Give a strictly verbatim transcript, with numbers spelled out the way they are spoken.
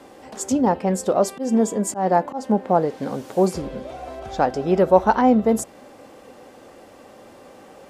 Stina kennst du aus Business Insider, Cosmopolitan und ProSieben. Schalte jede Woche ein, wenn's